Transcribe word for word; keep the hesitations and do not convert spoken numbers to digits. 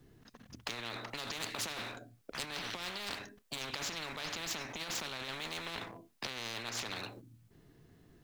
que no, no tiene, o sea, en España y en casi ningún país tiene sentido salario mínimo eh, nacional.